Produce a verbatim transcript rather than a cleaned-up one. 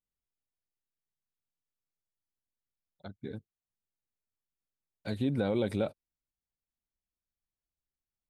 أكيد. أكيد لا أقول لك لا.